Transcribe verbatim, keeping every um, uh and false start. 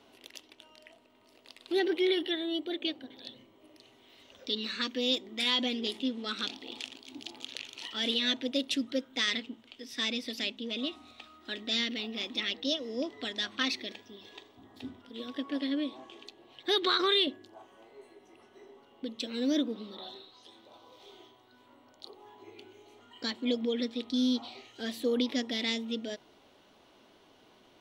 यहाँ पे क्लिक कर रही पर क्या कर रहे हैं। तो यहाँ पे दया बहन गई थी वहाँ पे, और यहाँ पे थे छुपे तारक सारे सोसाइटी वाले, और दया बहन जाके वो पर्दाफाश करती है। और यहाँ पे क्या है, अरे भागो रे, जानवर घूम रहा है। काफी लोग बोल रहे थे कि सोडी का गैराज दी